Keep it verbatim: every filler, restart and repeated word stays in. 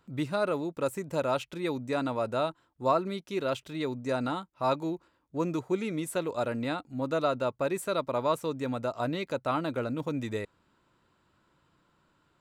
ಬಿಹಾರವು ಪ್ರಸಿದ್ಧ ರಾಷ್ಟ್ರೀಯ ಉದ್ಯಾನವಾದ ವಾಲ್ಮೀಕಿ ರಾಷ್ಟ್ರೀಯ ಉದ್ಯಾನ ಹಾಗೂ ಒಂದು ಹುಲಿ ಮೀಸಲು ಅರಣ್ಯ ಮೊದಲಾದ ಪರಿಸರ ಪ್ರವಾಸೋದ್ಯಮದ ಅನೇಕ ತಾಣಗಳನ್ನು ಹೊಂದಿದೆ.